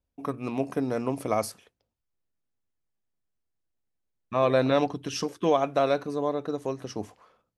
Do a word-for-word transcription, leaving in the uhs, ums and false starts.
ممكن ممكن النوم في العسل. اه، لان انا ما كنتش شفته وعدى عليا كذا مره كده فقلت اشوفه.